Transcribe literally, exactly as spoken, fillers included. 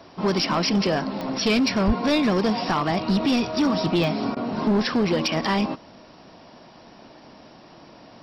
我的朝圣者虔诚温柔地扫完一遍又一遍，无处惹尘埃。